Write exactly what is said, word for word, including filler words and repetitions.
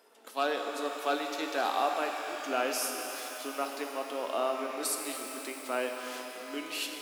unsere Qualität der Arbeit gut leisten, so nach dem Motto, äh, wir müssen nicht unbedingt, weil München